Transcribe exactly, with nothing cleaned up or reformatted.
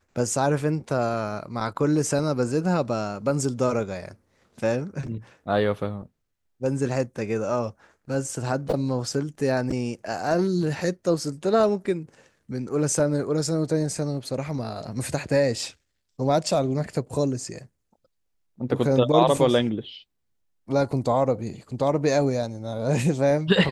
بس عارف انت، مع كل سنة بزيدها ب... بنزل درجة يعني، فاهم؟ مم. ايوه فاهم. بنزل حتة كده اه. بس لحد ما وصلت يعني اقل حتة وصلت لها ممكن من اولى سنة، اولى سنة وتانية سنة بصراحة ما ما فتحتهاش، وما عادش على المكتب خالص يعني. انت كنت وكانت برضه عربي في ولا ف... انجليش؟ لا كنت عربي، كنت عربي قوي يعني انا فاهم.